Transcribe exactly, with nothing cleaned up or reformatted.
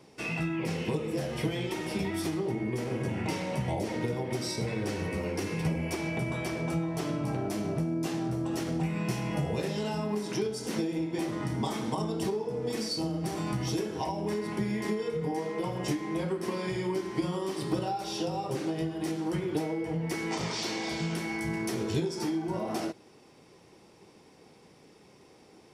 But that train keeps rolling on down the Saturday town. When I was just a baby, my mama told me, son, said always be a good boy, don't you never play with guns. But I shot a man in Reno, just to watch.